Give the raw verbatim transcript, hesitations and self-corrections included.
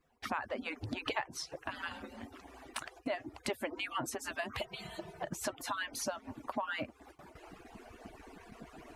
fact that you, you get um, you know, different nuances of opinion, sometimes some quite